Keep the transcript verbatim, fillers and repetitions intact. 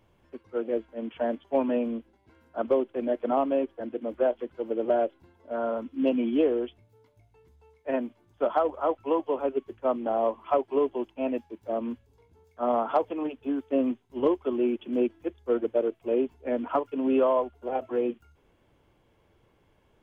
Pittsburgh has been transforming uh, both in economics and demographics over the last uh, many years. And so how, how global has it become now? How global can it become? Uh, how can we do things locally to make Pittsburgh a better place? And how can we all collaborate